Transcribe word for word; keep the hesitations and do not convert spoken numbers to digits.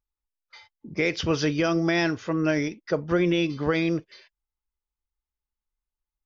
Gates was a young man from the Cabrini Green